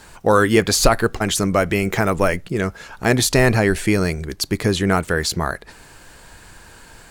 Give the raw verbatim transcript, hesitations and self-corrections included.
or you have to sucker punch them by being kind of like, you know, I understand how you're feeling. It's because you're not very smart.